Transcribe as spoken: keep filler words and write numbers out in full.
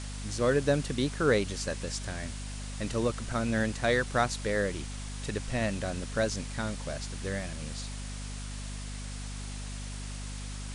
exhorted them to be courageous at this time, and to look upon their entire prosperity to depend on the present conquest of their enemies.